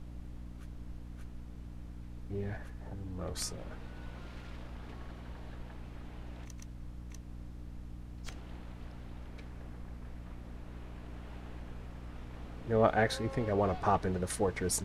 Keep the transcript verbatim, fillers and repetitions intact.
Yeah, Hermosa. You know what? I actually think I want to pop into the fortress